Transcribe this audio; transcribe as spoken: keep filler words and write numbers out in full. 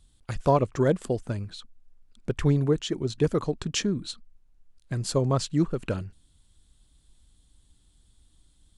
I thought of dreadful things, between which it was difficult to choose, and so must you have done.